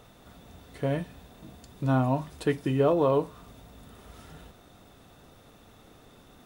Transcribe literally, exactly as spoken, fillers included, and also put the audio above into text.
Okay, now take the yellow